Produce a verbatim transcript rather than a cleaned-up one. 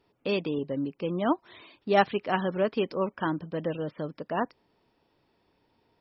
ኤዴ በሚገኘው የአፍሪካ ህብረት የጦር ካምፕ በደረሰው ጥቃት